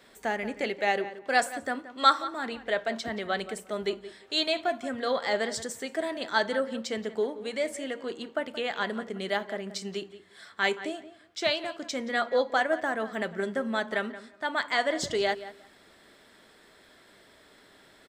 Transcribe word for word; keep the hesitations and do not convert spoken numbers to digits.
స్తారని తెలిపారు. ప్రస్తుతం మహమ్మారి ప్రపంచాన్ని వణికిస్తోంది. ఈ నేపథ్యంలో ఎవరెస్ట్ శిఖరాన్ని అధిరోహించేందుకు విదేశీయులకు ఇప్పటికే అనుమతి నిరాకరించింది. అయితే చైనాకు చెందిన ఓ పర్వతారోహణ బృందం మాత్రం తమ ఎవరెస్ట్